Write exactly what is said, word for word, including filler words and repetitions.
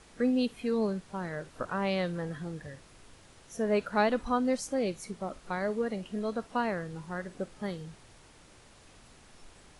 Bring me fuel and fire, for I am an hunger. So they cried upon their slaves, who brought firewood and kindled a fire in the heart of the plain.